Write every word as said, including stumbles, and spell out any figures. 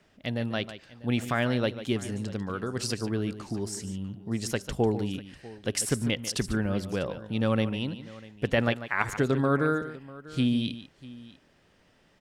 And then like when he finally like gives into the murder, which is like a really cool scene where he just like totally like submits to Bruno's will. You know what I mean? But then like after the murder, he